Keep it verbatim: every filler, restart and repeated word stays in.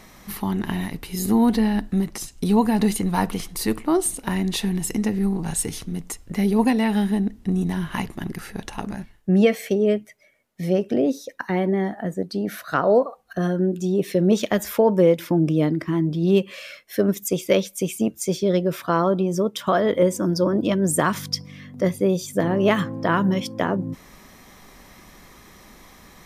von einer Episode mit Yoga durch den weiblichen Zyklus. Ein schönes Interview, was ich mit der Yogalehrerin Nina Heidmann geführt habe. Mir fehlt wirklich eine, also die Frau, ähm, die für mich als Vorbild fungieren kann. Die fünfzig, sechzig, siebzigjährige Frau, die so toll ist und so in ihrem Saft, dass ich sage, ja, da möchte, da